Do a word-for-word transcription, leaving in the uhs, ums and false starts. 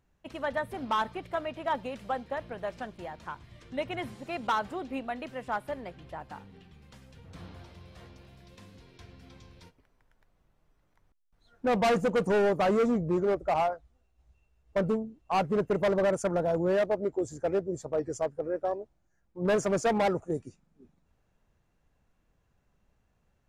की वजह से मार्केट कमेटी का गेट बंद कर प्रदर्शन किया था, लेकिन इसके बावजूद भी मंडी प्रशासन नहीं जागा। ना बाईस से कुछ होता है जी, विरोध कहा है, परंतु आरती ने तिरपाल वगैरह सब लगाए हुए हैं, आप अपनी कोशिश कर रहे हैं, पूरी सफाई के साथ कर रहे हैं काम। मेरी समस्या माल उठने की।